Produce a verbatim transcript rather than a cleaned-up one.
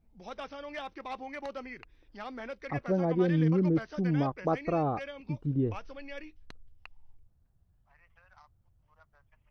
बहुत आसान होंगे, आपके बाप होंगे बहुत अमीर, यहाँ मेहनत करके पैसा कमा रहे, लेबर को पैसा देना है, पैसा ही नहीं दे रहे हमको, बात समझ नहीं आ रही।